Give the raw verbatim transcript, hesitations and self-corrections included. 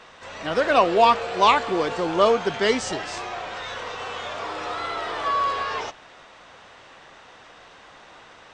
Now they're going to walk Lockwood to load the bases.